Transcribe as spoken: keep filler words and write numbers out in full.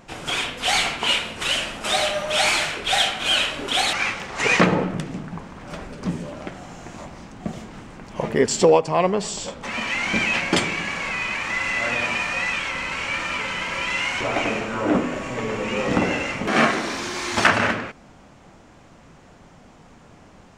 Okay, it's still autonomous.